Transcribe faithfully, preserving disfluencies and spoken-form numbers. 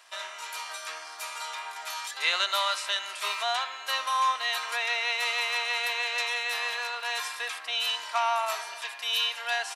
Illinois Central Monday morning rail. There's fifteen cars and fifteen rest.